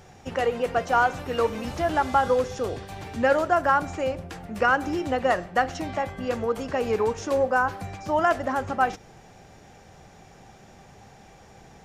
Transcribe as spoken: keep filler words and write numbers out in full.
करेंगे पचास किलोमीटर लंबा रोड शो। नरोदा गांव से गांधीनगर दक्षिण तक पीएम मोदी का ये रोड शो होगा। सोलह विधानसभा